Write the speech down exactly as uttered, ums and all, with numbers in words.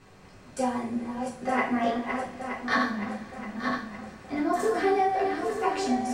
done that night at that night. Um, and I'm also kind of a perfectionist.